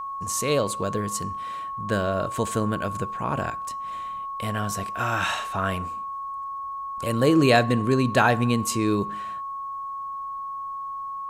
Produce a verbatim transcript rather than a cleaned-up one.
in sales, whether it's in the fulfillment of the product. And I was like, ah, fine. And lately I've been really diving into